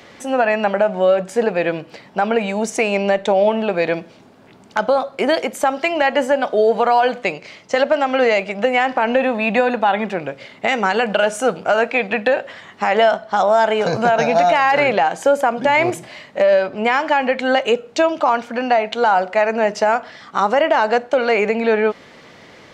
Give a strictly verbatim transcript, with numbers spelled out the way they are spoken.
എന്ന് പറയുന്നത് നമ്മുടെ വേർഡ്സിൽ വരും, നമ്മൾ യൂസ് ചെയ്യുന്ന ടോണിൽ വരും. അപ്പോൾ ഇത് it's something that is an overall thing. ചിലപ്പോൾ നമ്മൾ വിചാരിക്കും, ഇത് ഞാൻ പണ്ടൊരു വീഡിയോയിൽ പറഞ്ഞിട്ടുണ്ട്, ഏഹ് നല്ല ഡ്രസ്സും അതൊക്കെ ഇട്ടിട്ട് ഹലോ ഹൗ ആർ യു എന്ന് പറഞ്ഞിട്ട് കാര്യമില്ല. സോ സംടൈംസ് ഞാൻ കണ്ടിട്ടുള്ള ഏറ്റവും കോൺഫിഡൻ്റ് ആയിട്ടുള്ള ആൾക്കാരെന്ന് വെച്ചാൽ അവരുടെ അകത്തുള്ള ഏതെങ്കിലും ഒരു